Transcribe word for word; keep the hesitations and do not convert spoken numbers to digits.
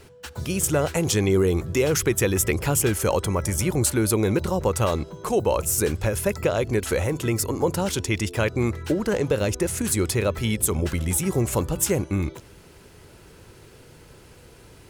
Giesler Engineering, der Spezialist in Kassel für Automatisierungslösungen mit Robotern. Cobots sind perfekt geeignet für Handlings- und Montagetätigkeiten oder im Bereich der Physiotherapie zur Mobilisierung von Patienten.